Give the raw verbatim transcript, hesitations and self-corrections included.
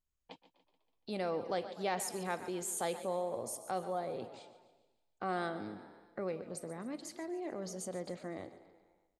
you know, like, yes, we have these cycles of like, um, or wait, was the ram I describing it, or was this at a different?